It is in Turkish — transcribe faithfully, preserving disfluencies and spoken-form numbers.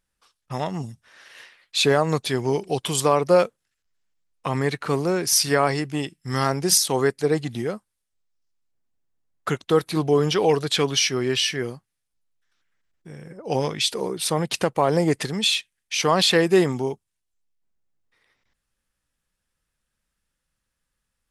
Tamam mı? Şey anlatıyor, bu otuzlarda Amerikalı siyahi bir mühendis Sovyetlere gidiyor. kırk dört yıl boyunca orada çalışıyor, yaşıyor. Ee, o işte o sonra kitap haline getirmiş. Şu an şeydeyim bu.